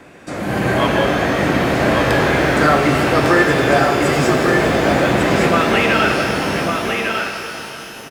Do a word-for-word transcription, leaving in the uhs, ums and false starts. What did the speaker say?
Now we've upgraded the valve. He's upgraded the valve. Come on, lean on.